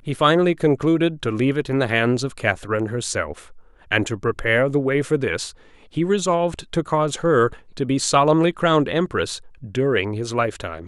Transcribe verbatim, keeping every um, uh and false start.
He finally concluded to leave it in the hands of Catherine herself, and to prepare the way for this, he resolved to cause her to be solemnly crowned empress during his lifetime.